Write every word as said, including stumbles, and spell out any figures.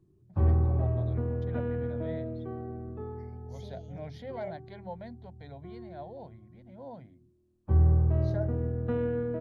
No es como cuando lo escuché la primera vez. O sí. sea, nos lleva en aquel momento, pero viene a hoy, viene hoy. Yo...